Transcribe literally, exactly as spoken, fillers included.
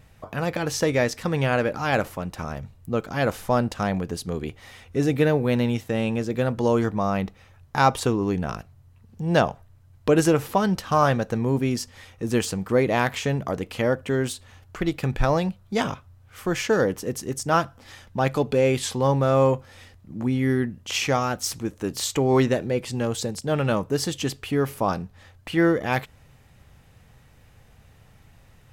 And I gotta say, guys, coming out of it, I had a fun time. Look, I had a fun time with this movie. Is it gonna win anything? Is it gonna blow your mind? Absolutely not. No. But is it a fun time at the movies? Is there some great action? Are the characters pretty compelling? Yeah, for sure. It's it's it's not Michael Bay slow-mo, weird shots with the story that makes no sense. No, no, no. This is just pure fun, pure action.